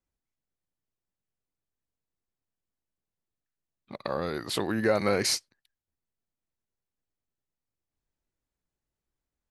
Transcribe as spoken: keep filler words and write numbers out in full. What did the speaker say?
All right, so what you got next?